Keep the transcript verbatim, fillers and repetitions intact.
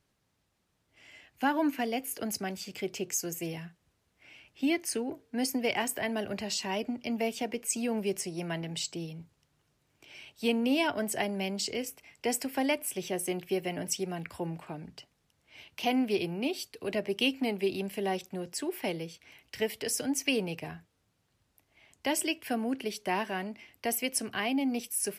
Warum verletzt uns manche Kritik so sehr? Hierzu müssen wir erst einmal unterscheiden, in welcher Beziehung wir zu jemandem stehen. Je näher uns ein Mensch ist, desto verletzlicher sind wir, wenn uns jemand krumm kommt. Kennen wir ihn nicht oder begegnen wir ihm vielleicht nur zufällig, trifft es uns weniger. Das liegt vermutlich daran, dass wir zum einen nichts zu